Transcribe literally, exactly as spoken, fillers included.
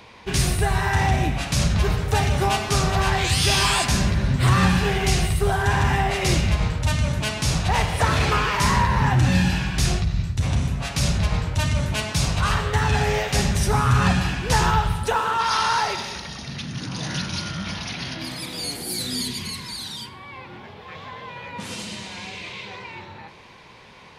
Say the fake corporation has me enslaved. It's on my hand. I never even tried. Now died.